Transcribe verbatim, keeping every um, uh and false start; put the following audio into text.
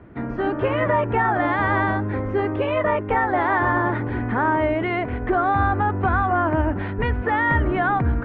好きだから好きだから入り込むパワー見せるよ